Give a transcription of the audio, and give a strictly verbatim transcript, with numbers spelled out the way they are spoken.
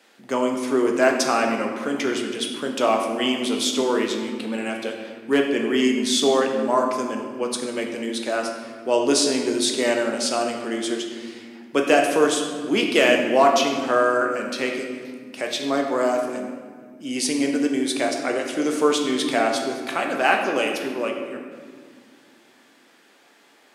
going through at that time, you know, printers would just print off reams of stories, and you'd come in and have to rip and read and sort and mark them and what's going to make the newscast while listening to the scanner and assigning producers. But that first weekend, watching her and taking, catching my breath and easing into the newscast, I got through the first newscast with kind of accolades. People were like,